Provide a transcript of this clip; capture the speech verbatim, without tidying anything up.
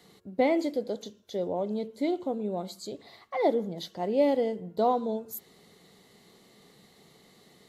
Będzie to dotyczyło nie tylko miłości, ale również kariery, domu,